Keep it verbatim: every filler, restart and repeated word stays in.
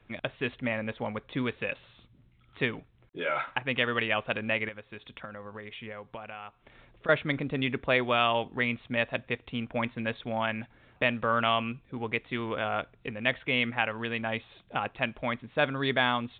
assist man in this one with two assists. Two. Yeah. I think everybody else had a negative assist to turnover ratio, but uh, freshmen continued to play well. Rain Smith had fifteen points in this one. Ben Burnham, who we'll get to uh, in the next game, had a really nice uh, ten points and seven rebounds.